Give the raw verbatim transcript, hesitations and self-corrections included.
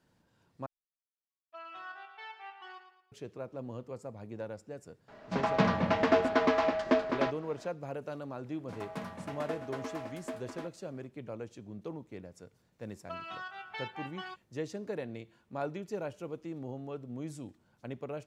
क्षेत्रातला महत्त्वाचा भागीदार असल्याचं गेल्या दोन वर्षात भारतानं मालदीवमध्ये सुमारे दोनशे वीस दशलक्ष अमेरिकी डॉलर्सची गुंतवणूक केल्याचं त्यांनी सांगितलं। तत्पूर्वी जयशंकर यांनी मालदीवचे राष्ट्रपती मोहम्मद मुइझू आणि परराष्ट्र